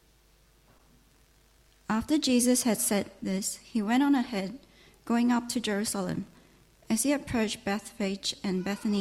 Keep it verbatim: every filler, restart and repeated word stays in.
After Jesus had said this, he went on ahead, going up to Jerusalem. As he approached Bethphage and Bethany